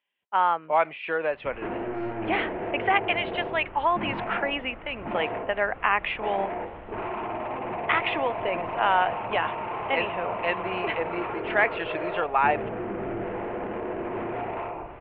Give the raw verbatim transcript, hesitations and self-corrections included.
Um, oh, I'm sure that's what it is. Yeah, exactly. And it's just like all these crazy things, like that are actual, actual things. Uh, yeah. Anywho. And, and the and the, the tracks here. So these are live